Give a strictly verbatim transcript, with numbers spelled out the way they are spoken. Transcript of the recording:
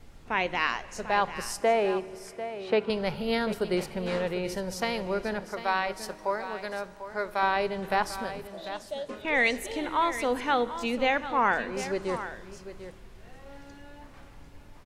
that. It's about the state shaking the hands with these communities and saying we're going to provide support, we're going to provide investment. Parents can also help do their part. With your